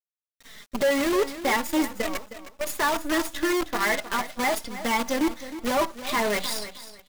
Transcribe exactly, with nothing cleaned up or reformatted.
The route passes through the southwestern part of West Baton Rouge Parish.